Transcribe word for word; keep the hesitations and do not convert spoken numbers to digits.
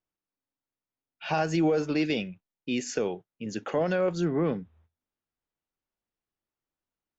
As he was leaving, he saw, in the corner of the room